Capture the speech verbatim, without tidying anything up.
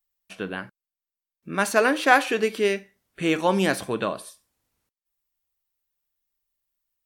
دادن. مثلا شرح شده که پیغامی از خداست.